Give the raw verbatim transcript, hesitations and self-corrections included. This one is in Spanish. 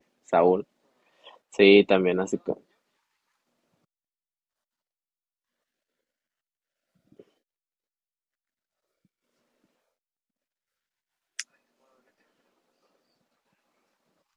Saúl. Sí, también así co-